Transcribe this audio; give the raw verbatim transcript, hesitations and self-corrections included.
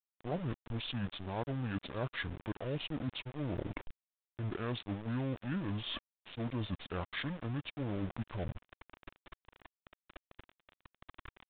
From it proceeds not only its action, but also its world. And as the will is, so does its action and its world become.